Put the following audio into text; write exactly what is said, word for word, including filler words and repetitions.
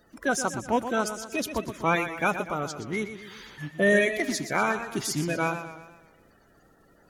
και στα Apple Podcasts και Spotify κάθε Παρασκευή ε, και φυσικά και σήμερα